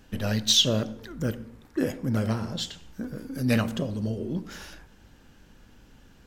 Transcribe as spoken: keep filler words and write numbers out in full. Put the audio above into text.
Dates uh, that, yeah, when they've asked, uh, and then I've told them all.